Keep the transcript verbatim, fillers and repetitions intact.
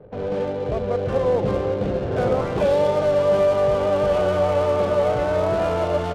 from the cold and a